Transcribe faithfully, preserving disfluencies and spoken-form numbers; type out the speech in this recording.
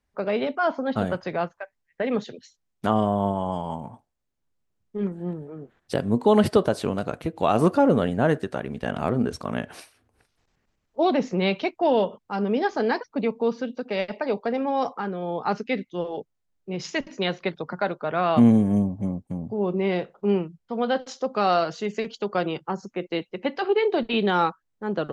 かがいれば、その人はい。たちが預かってくれたりもします。ああ。うんうんうん。じゃあ、向こうの人たちもなんか結構預かるのに慣れてたりみたいなのあるんですかね。そうですね。結構、あの、皆さん長く旅行するときは、やっぱりお金も、あの、預けると、ね、施設に預けるとかかるかうら、んうんうんうん。こうね、うん、友達とか親戚とかに預けてって、ペットフレンドリーな、なんだろ